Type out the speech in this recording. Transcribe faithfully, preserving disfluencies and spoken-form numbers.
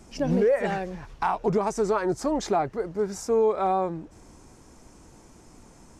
Ich noch nichts nee. sagen. Ah, und du hast ja so einen Zungenschlag. Bist du... Ähm